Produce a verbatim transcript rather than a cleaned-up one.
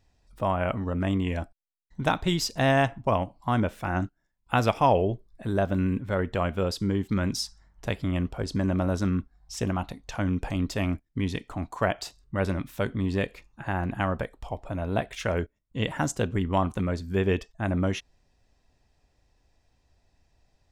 via Romania. That piece, uh, well, I'm a fan. As a whole, eleven very diverse movements, taking in post-minimalism, cinematic tone painting, musique concrète, resonant folk music, and Arabic pop and electro. It has to be one of the most vivid and emotional